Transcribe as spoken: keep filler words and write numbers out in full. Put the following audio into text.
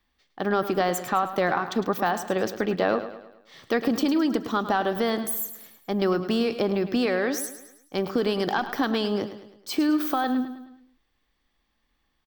I don't know if you guys caught their Oktoberfest, but it was pretty dope. They're continuing to pump out events and new, beer, and new beers, including an upcoming two fun